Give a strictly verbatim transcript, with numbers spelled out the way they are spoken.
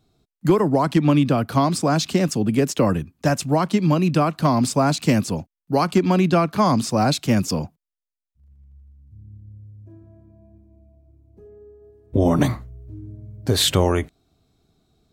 Go to rocketmoney.com slash cancel to get started. That's rocketmoney.com slash cancel. rocketmoney.com slash cancel. Warning. This story